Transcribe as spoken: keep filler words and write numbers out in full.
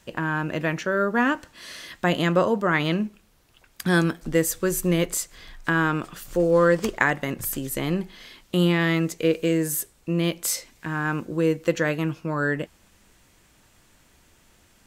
um, Adventurer Wrap by Amba O'Brien. Um, this was knit um, for the Advent season, and it is knit um, with the Dragon Hoard.